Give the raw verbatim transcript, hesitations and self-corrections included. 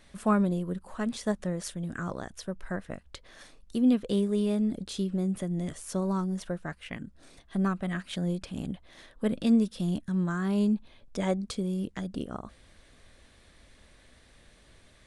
Conformity would quench the thirst for new outlets for perfect, even if alien achievements in this, so long as perfection had not been actually attained, would indicate a mind dead to the ideal.